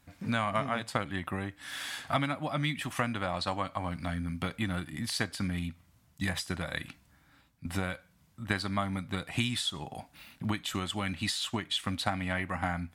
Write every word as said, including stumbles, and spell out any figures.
No, I, I totally agree. I mean, a mutual friend of ours, I won't, I won't name them, but, you know, he said to me yesterday that there's a moment that he saw, which was when he switched from Tammy Abraham